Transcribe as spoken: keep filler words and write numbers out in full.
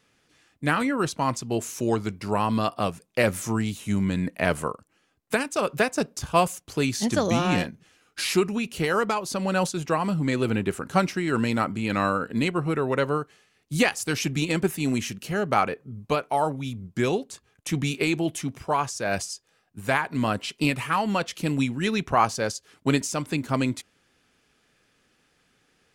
Now you're responsible for the drama of every human ever. That's a that's a tough place that's to be lot. in. Should we care about someone else's drama who may live in a different country or may not be in our neighborhood or whatever? Yes, there should be empathy and we should care about it. But are we built to be able to process that much? And how much can we really process when it's something coming to